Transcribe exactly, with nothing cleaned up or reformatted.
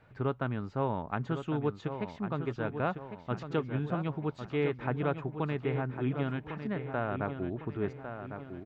들었다면서 안철수 후보 측 핵심 관계자가 어, 직접 윤석열 후보 측의 단일화 조건에 대한 의견을 타진했다라고 보도했다라고.